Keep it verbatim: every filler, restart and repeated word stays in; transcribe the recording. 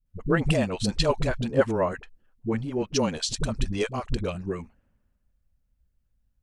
Bring candles and tell Captain Everard when he will join us to come to the octagon room.